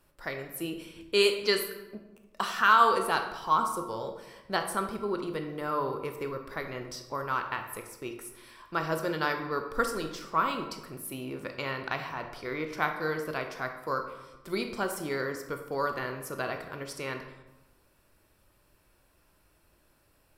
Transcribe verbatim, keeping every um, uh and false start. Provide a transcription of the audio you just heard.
pregnancy. It just, how is that possible that some people would even know if they were pregnant or not at six weeks? My husband and I, we were personally trying to conceive, and I had period trackers that I tracked for three plus years before then so that I could understand